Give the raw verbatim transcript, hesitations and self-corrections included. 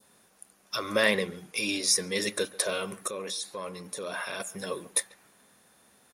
A mnemone is a musical term corresponding to a half note.